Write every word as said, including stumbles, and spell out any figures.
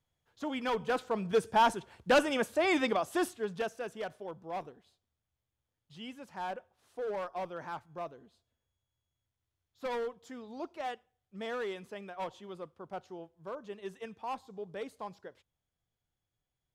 So we know just from this passage, doesn't even say anything about sisters, just says he had four brothers. Jesus had four other half-brothers. So to look at Mary and saying that, oh, she was a perpetual virgin is impossible based on Scripture.